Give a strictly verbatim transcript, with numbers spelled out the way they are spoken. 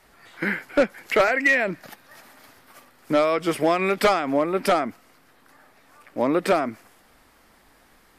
Try it again. No, just one at a time, one at a time. One at a time.